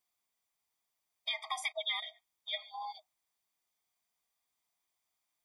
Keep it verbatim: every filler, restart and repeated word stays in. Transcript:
Itu pasti benar. Yang